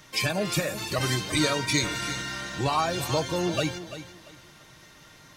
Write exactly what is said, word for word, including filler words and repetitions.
Channel ten W P L G. Live, local, late.